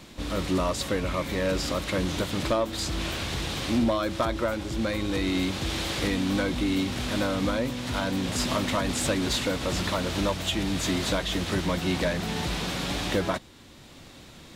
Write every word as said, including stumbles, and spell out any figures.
Over the last three and a half years I've trained in different clubs. My background is mainly in no-gi and M M A, and I'm trying to take the strip as a kind of an opportunity to actually improve my gi game. Go back